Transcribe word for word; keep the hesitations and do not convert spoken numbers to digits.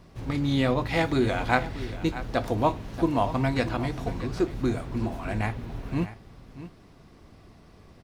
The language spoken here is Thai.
ไม่มีก็แค่เบื่อครับนี่แต่ผมว่าคุณหมอกำลังจะทำให้ผมรู้สึกเบื่อคุณหมอแล้วนะ